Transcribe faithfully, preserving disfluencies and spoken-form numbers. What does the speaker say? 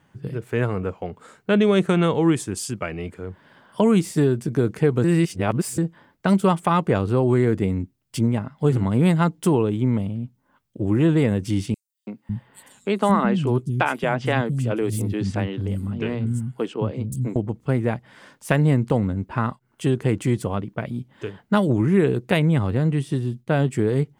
对，非常的红。那另外一颗呢 Oris 四百那一颗 Oris 的这个 Cape 这些雅布斯当初他发表的时候我也有点惊讶，为什么？因为他做了一枚五日链的机芯，因为通常来说大家现在比较流行就是三日链嘛，因为会说哎、欸，我不配在三天动能它就是可以继续走到礼拜一。对，那五日的概念好像就是大家觉得哎、欸，